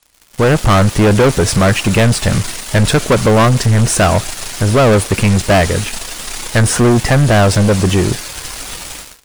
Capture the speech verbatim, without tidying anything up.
Whereupon Theodopus marched against him, and took what belonged to himself, as well as the king's baggage, and slew ten thousand of the Jews.